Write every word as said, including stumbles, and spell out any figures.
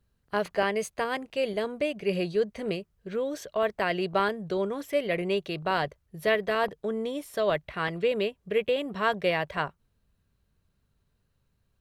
अफ़गानिस्तान के लंबे गृहयुद्ध में रूस और तालिबान दोनों से लड़ने के बाद ज़रदाद उन्नीस सौ अट्ठानवे में ब्रिटेन भाग गया था।